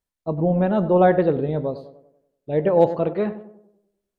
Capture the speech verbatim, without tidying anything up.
अब रूम में ना दो लाइटें जल रही हैं, बस लाइटें ऑफ करके